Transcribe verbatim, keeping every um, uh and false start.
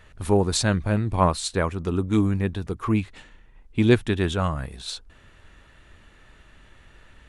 Before the sampan passed out of the lagoon into the creek, he lifted his eyes.